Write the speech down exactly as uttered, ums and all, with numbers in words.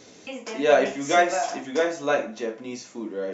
yeah, if you guys if you guys like Japanese food, right?